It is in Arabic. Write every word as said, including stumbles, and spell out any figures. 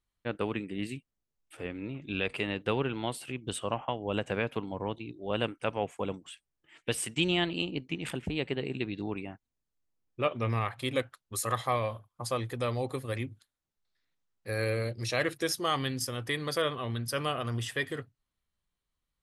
دوري انجليزي، فاهمني. لكن الدوري المصري بصراحه ولا تابعته المره دي ولا متابعه في ولا موسم. بس اديني يعني ايه، اديني خلفيه كده ايه اللي بيدور يعني. لا ده انا هحكي لك بصراحة، حصل كده موقف غريب. آه، مش عارف تسمع من سنتين مثلا او من سنة، انا مش فاكر.